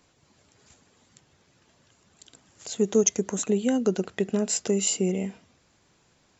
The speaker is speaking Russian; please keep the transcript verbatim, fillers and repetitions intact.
цветочки после ягодок пятнадцатая серия